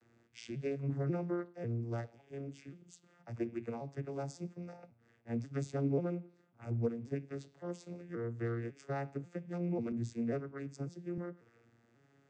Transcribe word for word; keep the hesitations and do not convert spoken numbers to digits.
She gave him her number and let him choose. I think we can all take a lesson from that. And to this young woman, I wouldn't take this personally. You're a very attractive, fit young woman. You seem to have a great sense of humor.